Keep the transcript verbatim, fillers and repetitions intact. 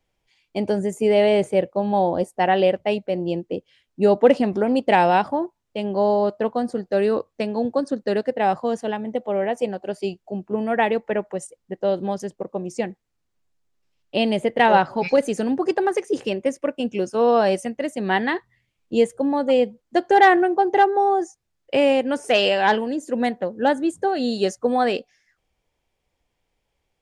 Entonces sí debe de ser como estar alerta y pendiente. Yo, por ejemplo, en mi trabajo tengo otro consultorio, tengo un consultorio que trabajo solamente por horas y en otro sí cumplo un horario, pero pues de todos modos es por comisión. En ese trabajo, pues sí son un poquito más exigentes porque incluso es entre semana y es como de, doctora, no encontramos, eh, no sé, algún instrumento, ¿lo has visto? Y es como de,